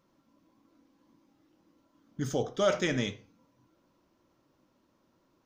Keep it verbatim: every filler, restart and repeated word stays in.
Mi fog történni?